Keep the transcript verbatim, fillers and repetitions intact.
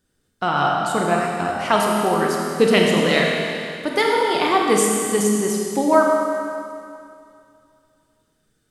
uh, sort of a, a house of horrors potential there. But then when we add this, this, this four